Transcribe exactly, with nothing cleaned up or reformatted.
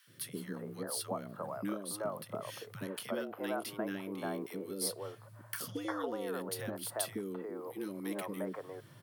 to hear whatsoever. No subtlety. But it came out in nineteen ninety. It was clearly an attempt to, you know, make a new